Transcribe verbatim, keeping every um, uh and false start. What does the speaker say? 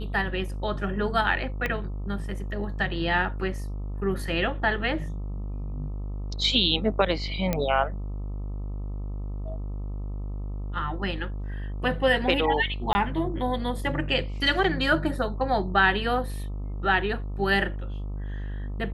y tal vez otros lugares, pero no sé si te gustaría, pues, crucero, tal vez. Sí, me parece genial, Ah, bueno, pues podemos ir pero averiguando, no, no sé, porque tengo entendido que son como varios, varios puertos.